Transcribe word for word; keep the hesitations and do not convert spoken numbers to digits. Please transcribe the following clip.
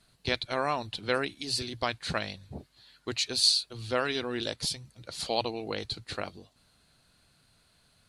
get around very easily by train, which is a very relaxing and affordable way to travel.